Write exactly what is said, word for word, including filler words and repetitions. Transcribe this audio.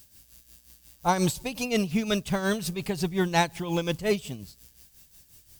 I'm speaking in human terms because of your natural limitations.